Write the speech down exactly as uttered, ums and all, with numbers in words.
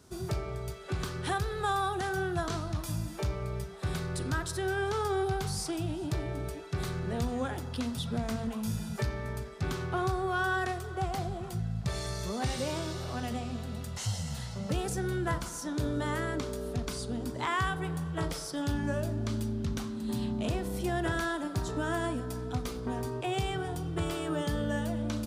I'm all alone, too much to see. The world keeps burning. Oh, what a day, what a day, what a day. This and that's a manifest with every lesson learned. If you're not a trial,